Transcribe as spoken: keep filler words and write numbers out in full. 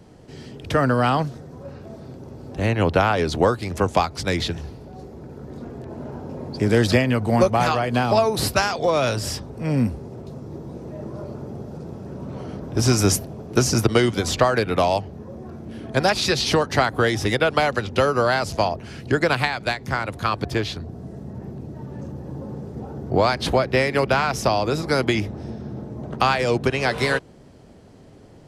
Turn around. Daniel Dye is working for Fox Nation. See, there's Daniel going Look by right now. Look how close that was. Mm. This is this. This is the move that started it all. And that's just short track racing. It doesn't matter if it's dirt or asphalt. You're going to have that kind of competition. Watch what Daniel Dye saw. This is going to be eye-opening, I guarantee.